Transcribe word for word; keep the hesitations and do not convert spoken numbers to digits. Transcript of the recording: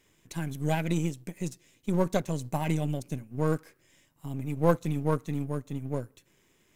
times gravity. His, his, he worked out till his body almost didn't work. Um, and he worked and he worked and he worked and he worked.